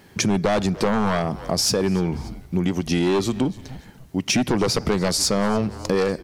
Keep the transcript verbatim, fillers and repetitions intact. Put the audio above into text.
Continuidade, então, a, a série no, no livro de Êxodo. O título dessa pregação é